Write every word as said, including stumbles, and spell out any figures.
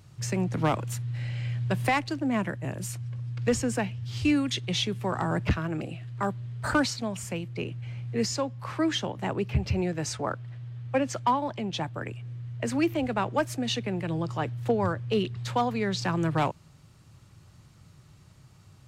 the roads. The fact of the matter is, this is a huge issue for our economy, our personal safety. It is so crucial that we continue this work, but it's all in jeopardy as we think about what's Michigan going to look like four, eight, twelve years down the road.